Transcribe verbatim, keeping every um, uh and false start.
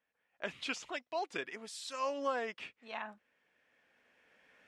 and just like bolted. It was so like, yeah.